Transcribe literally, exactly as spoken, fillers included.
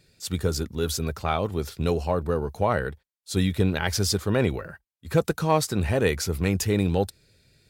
It's because it lives in the cloud with no hardware required, so you can access it from anywhere. You cut the cost and headaches of maintaining multiple